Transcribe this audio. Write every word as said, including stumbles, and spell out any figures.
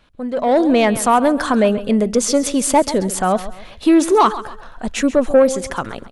When the old man saw them coming in the distance, he said to himself, "Here's luck! A troop of horses coming."